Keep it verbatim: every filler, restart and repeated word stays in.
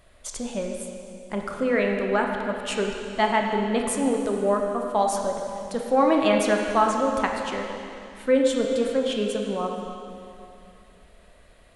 to his, and clearing the weft of truth that had been mixing with the warp of falsehood to form an answer of plausible texture, fringed with different shades of love.